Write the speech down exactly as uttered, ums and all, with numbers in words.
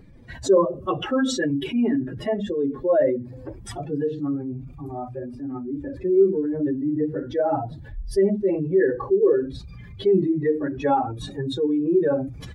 So a person can potentially play a position on the on offense and on defense, can move around and do different jobs. Same thing here, chords can do different jobs, and so we need a